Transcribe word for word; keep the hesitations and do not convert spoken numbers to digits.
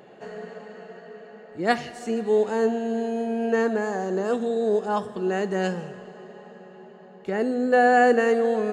يحسب أن ماله أخلده كلا لينبذن